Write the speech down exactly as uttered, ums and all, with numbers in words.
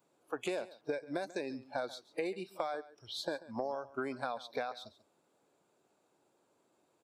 forget that methane has eighty-five percent more greenhouse gases.